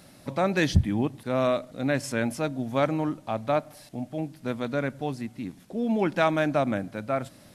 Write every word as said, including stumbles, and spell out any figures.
Important de știut că, în esență, guvernul a dat un punct de vedere pozitiv, cu multe amendamente, dar